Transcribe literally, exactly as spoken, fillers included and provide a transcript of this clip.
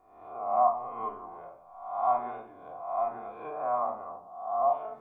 I'm gonna do that. I'm gonna do that. I'm gonna do that.